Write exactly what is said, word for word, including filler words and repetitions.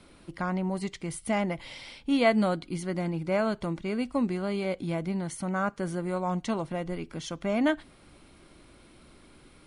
i muzičke scene i jedno od izvedenih dela tom prilikom bila je jedina sonata za violončelo Frederika Chopina.